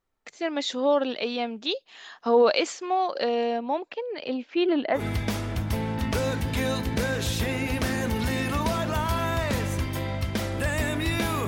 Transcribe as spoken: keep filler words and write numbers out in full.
كتير مشهور الأيام دي. هو اسمه آه، ممكن الفيل الأزرق. The guilt, the shame, and little white lies. Damn you,